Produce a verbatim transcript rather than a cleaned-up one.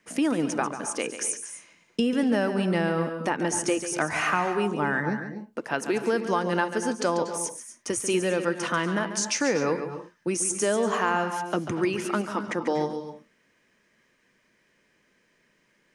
feelings about mistakes. Even though we know that mistakes are how we learn, because we've lived long enough as adults to see that over time that's true, we still have a brief, uncomfortable